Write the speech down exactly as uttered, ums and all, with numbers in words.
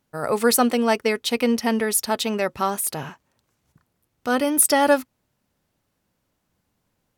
or over something like their chicken tenders touching their pasta. But instead of